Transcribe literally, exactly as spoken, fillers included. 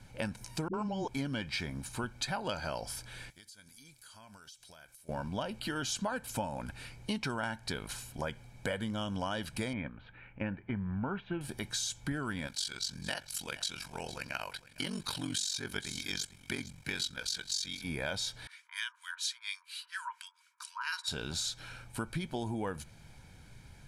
and thermal imaging for telehealth. It's an e-commerce platform like your smartphone, interactive like betting on live games, and immersive experiences. Netflix is rolling out. Inclusivity is big business at C E S, and we're seeing hearable classes for people who are